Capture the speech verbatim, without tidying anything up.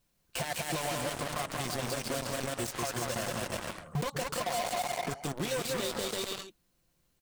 Cash flow on rental properties in Lakeland is hard to. Book a call with the real estate